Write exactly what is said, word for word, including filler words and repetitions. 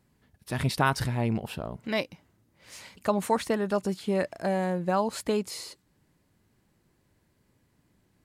Het zijn geen staatsgeheimen of zo. Nee. Ik kan me voorstellen dat het je uh, wel steeds